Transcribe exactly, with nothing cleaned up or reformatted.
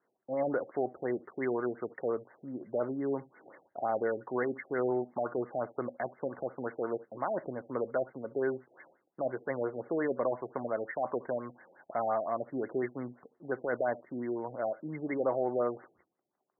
and full plate pre-orders with code T W. Uh, they're a great show. Marcos has some excellent customer service. In my opinion, some of the best in the biz. Not just saying as an affiliate, but also someone that has shopped with him uh, on a few occasions. Gets right back to you. Uh, easy to get a hold of.